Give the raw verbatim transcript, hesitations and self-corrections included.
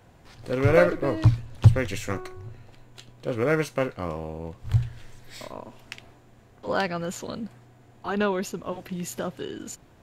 Does whatever. Oh, spider just shrunk. Does whatever spider. Oh. Oh. Lag on this one. I know where some O P stuff is.